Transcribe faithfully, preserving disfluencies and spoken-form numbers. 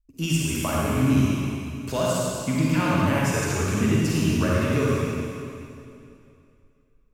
Easily find what you need. Plus, you can count on access to a committed team ready to go.